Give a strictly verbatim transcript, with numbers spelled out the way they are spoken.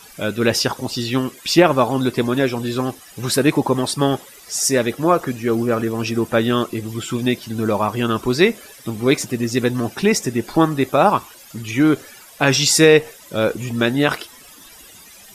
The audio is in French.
euh, de la circoncision, Pierre va rendre le témoignage en disant « Vous savez qu'au commencement, c'est avec moi que Dieu a ouvert l'évangile aux païens, et vous vous souvenez qu'il ne leur a rien imposé. » Donc vous voyez que c'était des événements clés, c'était des points de départ. Dieu agissait euh, d'une manière